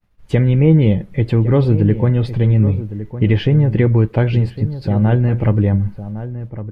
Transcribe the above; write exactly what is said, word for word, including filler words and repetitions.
Тем не менее, эти угрозы далеко не устранены, и решения требуют также институциональные проблемы.